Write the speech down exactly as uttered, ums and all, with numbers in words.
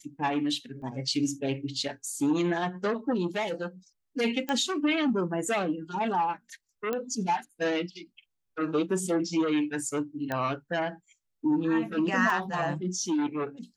ficar aí nos preparativos para ir curtir a piscina. Tô com inveja, porque tá chovendo, mas olha, vai lá, curte bastante. Aproveita o seu dia aí com a sua filhota. E Ai, obrigada. Contigo.